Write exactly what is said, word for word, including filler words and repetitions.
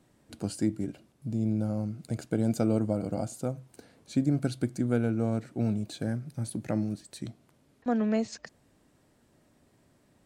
posibil din uh, experiența lor valoroasă și din perspectivele lor unice asupra muzicii. Mă numesc